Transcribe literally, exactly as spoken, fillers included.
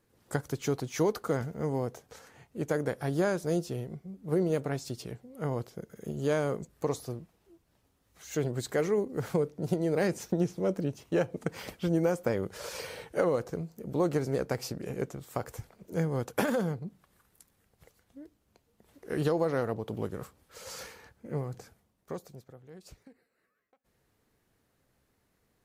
как-то что-то четко, вот, и так далее. А я, знаете, вы меня простите, вот, я просто что-нибудь скажу, вот, не, не нравится, не смотрите, я же не настаиваю. Вот, блогер из меня так себе, это факт. Вот. Я уважаю работу блогеров. Вот. Просто не справляюсь.